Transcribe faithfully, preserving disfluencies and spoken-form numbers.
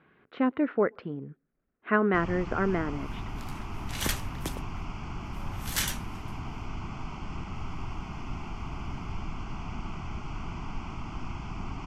Chapter fourteen. How Matters Are Managed.